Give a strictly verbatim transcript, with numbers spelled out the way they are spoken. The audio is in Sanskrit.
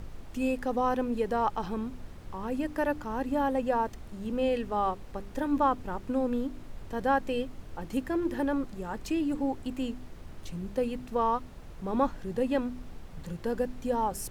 प्रत्येकवारं यदा अहम् आयकरकार्यालयात् ईमेल् वा पत्रं वा प्राप्नोमि, तदा ते अधिकं धनं याचेयुः इति चिन्तयित्वा मम हृदयं द्रुतगत्या स्पन्दति।